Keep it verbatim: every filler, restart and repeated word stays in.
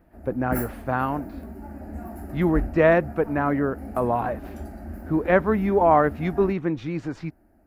but now you're found. You were dead, but now you're alive. Whoever you are, if you believe in Jesus, He